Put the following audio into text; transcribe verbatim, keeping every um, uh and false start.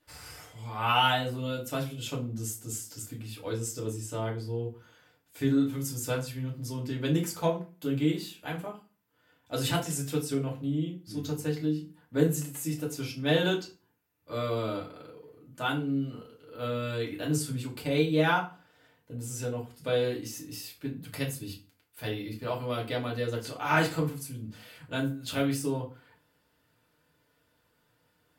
Boah, also zwanzig Minuten ist schon das, das, das wirklich Äußerste, was ich sage. So fünfzehn bis zwanzig Minuten so ein Ding. Wenn nichts kommt, dann gehe ich einfach. Also ich hatte die Situation noch nie so tatsächlich. Wenn sie sich dazwischen meldet, äh, dann, äh, dann ist es für mich okay, ja. Yeah. Dann ist es ja noch, weil ich, ich bin, du kennst mich, Ferdi, ich bin auch immer gerne mal der, der sagt so, ah, ich komme fünfzehn Minuten. Und dann schreibe ich so,